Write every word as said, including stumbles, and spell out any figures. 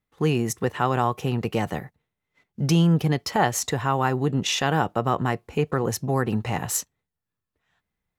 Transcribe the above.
pleased with how it all came together. Dean can attest to how I wouldn't shut up about my paperless boarding pass.